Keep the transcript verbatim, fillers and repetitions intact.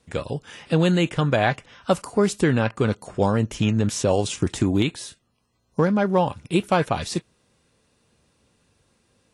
go. And when they come back, of course they're not going to quarantine themselves for two weeks. Or am I wrong? eight five five, six